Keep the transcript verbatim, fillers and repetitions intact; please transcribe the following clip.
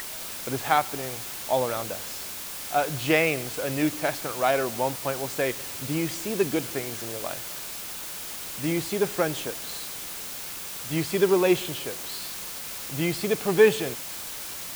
but is happening all around us. Uh, James, a New Testament writer, at one point will say, do you see the good things in your life? Do you see the friendships? Do you see the relationships? Do you see the provision?